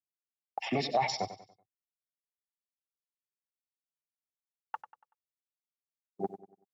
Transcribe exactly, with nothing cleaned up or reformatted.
فلوس احسن.